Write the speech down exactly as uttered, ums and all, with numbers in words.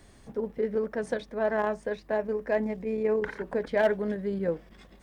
Tupė vilkas aš tvarąs, aš tą vilką nebijau, su kačiargu nuvijau.